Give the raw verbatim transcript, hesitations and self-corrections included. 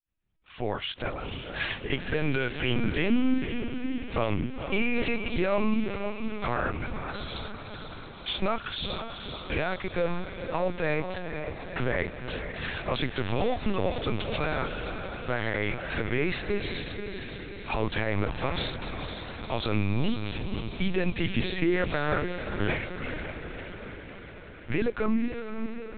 voorstellen. Ik ben de vriendin van Erik Jan Harmens. 'S Nachts raak ik hem altijd kwijt. Als ik de volgende ochtend vraag waar hij geweest is, houdt hij me vast als een niet identificeerbaar lijk. Wil ik hem